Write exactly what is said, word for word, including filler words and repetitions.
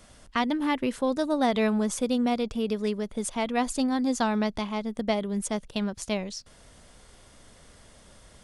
Adam had refolded the letter and was sitting meditatively with his head resting on his arm at the head of the bed when Seth came upstairs.